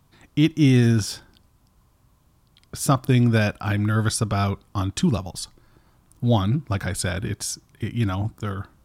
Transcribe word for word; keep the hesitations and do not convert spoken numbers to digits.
It is something that I'm nervous about on two levels. One, like I said, it's, you know, they're